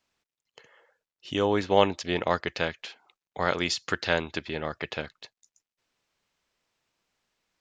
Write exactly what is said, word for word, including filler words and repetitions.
He always wanted to be an architect, or at least pretend to be an architect.